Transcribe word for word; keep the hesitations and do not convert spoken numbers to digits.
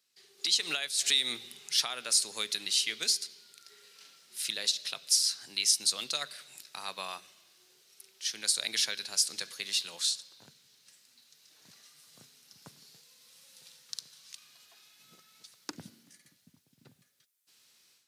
Dich im Livestream, schade, dass du heute nicht hier bist. Vielleicht klappt es nächsten Sonntag, aber schön, dass du eingeschaltet hast und der Predigt laufst.